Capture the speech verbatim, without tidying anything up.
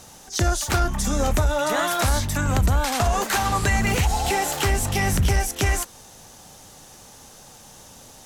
Just the two of us. Just the two of us. Oh, come on, baby. Kiss, kiss, kiss, kiss, kiss.